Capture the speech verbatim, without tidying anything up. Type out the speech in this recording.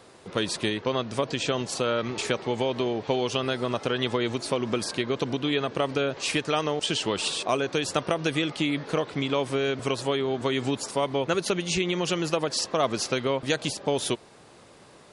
Europejskiej. Ponad dwa tysiące światłowodu położonego na terenie województwa lubelskiego to buduje naprawdę świetlaną przyszłość, ale to jest naprawdę wielki krok milowy w rozwoju województwa, bo nawet sobie dzisiaj nie możemy zdawać sprawy z tego, w jaki sposób